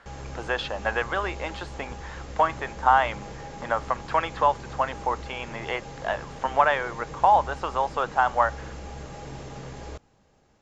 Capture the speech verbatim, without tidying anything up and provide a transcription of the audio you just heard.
position. At a really interesting point in time, you know, from twenty twelve to twenty fourteen, it, uh, from what I recall, this was also a time where